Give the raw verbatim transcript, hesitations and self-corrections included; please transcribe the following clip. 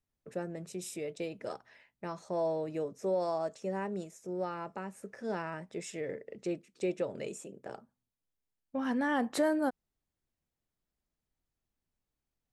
专门去学这个，然后有做提拉米苏啊、巴斯克啊，就是这这种类型的。哇，那真的。